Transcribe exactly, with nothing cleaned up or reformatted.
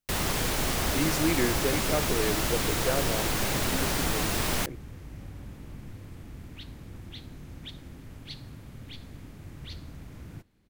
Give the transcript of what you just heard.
These leaders then calculated what the Java and